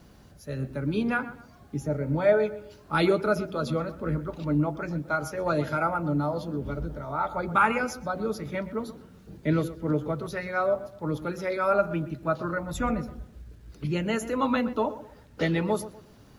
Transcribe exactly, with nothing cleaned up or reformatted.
Se determina y se remueve. Hay otras situaciones, por ejemplo, como el no presentarse o a dejar abandonado su lugar de trabajo. Hay varias, varios ejemplos en los, por, los cuatro se ha llegado, por los cuales se ha llegado a las veinticuatro remociones. Y en este momento tenemos